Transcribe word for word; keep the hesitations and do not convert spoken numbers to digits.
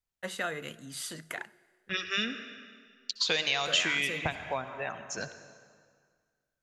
需要有点仪式感。嗯哼，所以你要对啊，所以去参观这样子。